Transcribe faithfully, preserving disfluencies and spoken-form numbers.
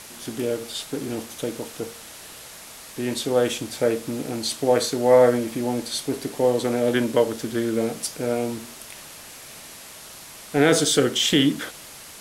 to be able to split enough to take off the, the insulation tape and, and splice the wiring if you wanted to split the coils on it. I didn't bother to do that. Um, and as they're so cheap,